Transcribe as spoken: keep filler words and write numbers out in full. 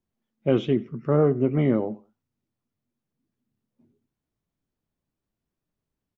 as he prepared the meal.